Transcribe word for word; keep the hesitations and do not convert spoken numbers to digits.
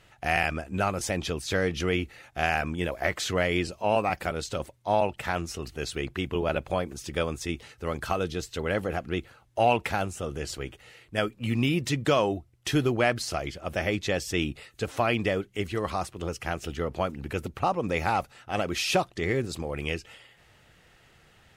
um, non-essential surgery, um, you know, x-rays, all that kind of stuff, all cancelled this week. People who had appointments to go and see their oncologists or whatever it happened to be, all cancelled this week. Now, you need to go to the website of the H S C to find out if your hospital has cancelled your appointment, because the problem they have, and I was shocked to hear this morning, is